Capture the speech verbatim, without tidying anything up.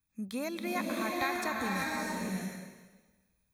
ᱜᱮᱞ ᱨᱮᱭᱟᱜ ᱦᱟᱴᱟᱬᱪᱟ ᱛᱤᱱᱟᱹᱜ